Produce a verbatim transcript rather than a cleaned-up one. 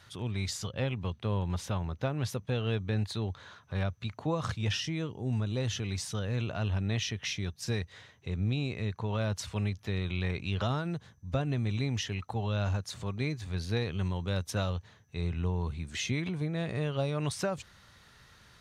צאו לישראל באותו משא ומתן, מספר בן צור, היה פיקוח ישיר ומלא של ישראל על הנשק שיוצא מקוריאה הצפונית לאיראן, בנמלים של קוריאה הצפונית, וזה למרבה הצער לא הבשיל. והנה רעיון נוסף.